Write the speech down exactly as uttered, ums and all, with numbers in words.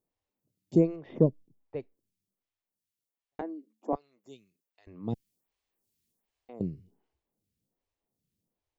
Chng Sok Thich, Tan Chuan Jin, and Mark N.